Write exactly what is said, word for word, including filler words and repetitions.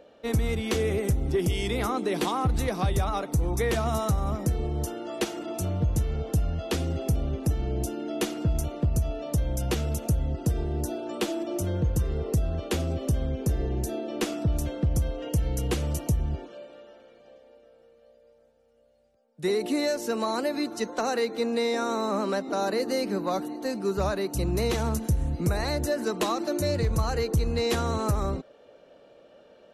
मेरीए जे हीरियां दे हार जिहा यार खो गया, देखिए आसमान विच तारे किन्ने आ, मैं तारे देख वक्त गुजारे किन्ने आ, मैं जज्बात मेरे मारे किन्ने आ।